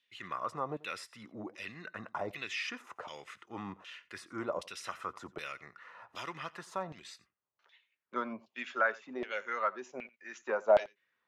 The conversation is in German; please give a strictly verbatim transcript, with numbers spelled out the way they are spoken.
Maßnahme, dass die U N ein eigenes Schiff kauft, um das Öl aus der Safa zu bergen. Warum hat es sein müssen? Nun, wie vielleicht viele Ihrer Hörer wissen, ist ja seit